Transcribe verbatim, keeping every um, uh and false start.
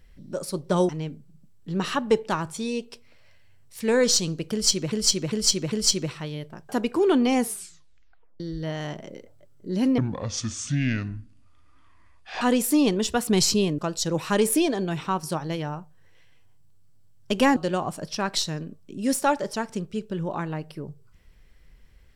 بقصد ضوء، يعني المحبة بتعطيك flourishing بكل شيء بكل شيء بكل شيء بكل شيء بحياتك. فبيكونوا الناس اللي هن مؤسسين حريصين، مش بس ماشيين كلتشر وحريصين انه يحافظوا عليها. Again, the law of attraction, you start attracting people who are like you.